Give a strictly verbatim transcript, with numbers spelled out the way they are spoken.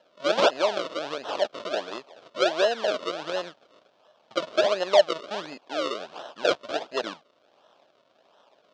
You're not romancing him sexually, you're romancing him for falling in love with who he is, not just getting